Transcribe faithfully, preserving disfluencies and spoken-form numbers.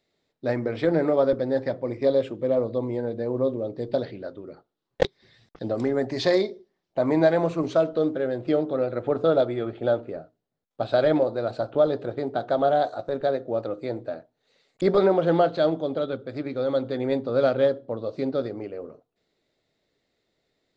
La inversión en nuevas dependencias policiales supera los dos millones de euros durante esta legislatura. En dos mil veintiséis también daremos un salto en prevención con el refuerzo de la videovigilancia. Pasaremos de las actuales trescientas cámaras a cerca de cuatrocientas y pondremos en marcha un contrato específico de mantenimiento de la red por doscientos diez mil euros.